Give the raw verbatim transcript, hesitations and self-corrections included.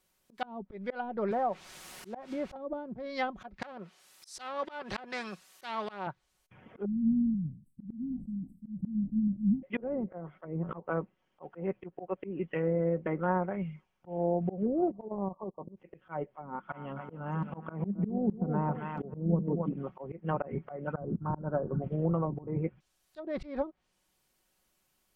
กล่าวเป็นเวลาโดนแล้วและมีชาวบ้านพยายามขัดข้านชาวบ้านท่านหนึ่งกล่าวว่าอยู่ได้ก็ไปเขาก็เขาก็เฮ็ดอยู่ปกติแต่ได้มาได้พอบ่ฮู้เพราะว่าเขาก็จะไปขายป่าขายหยังนะเขาก็เฮ็ดอยู่นะบ่ฮู้ว่าตัวจริงว่าเขาเฮ็ดแนวใดไปแนวใดมาแนวใดก็บ่ฮู้นะว่าบ่ได้เฮ็ดเจ้าได้ที่ทั้ง